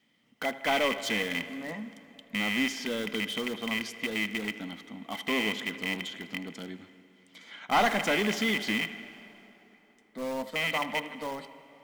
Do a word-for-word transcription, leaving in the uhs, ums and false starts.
Κακαρότσε. Ναι. Να δεις ε, το επεισόδιο αυτό, να δεις τι αηδία ήταν αυτό. Αυτό εγώ σκέφτομαι, εγώ το σκέφτομαι κατσαρίδα. Άρα κατσαρίδες ή ύψη. Το αυτό είναι το, το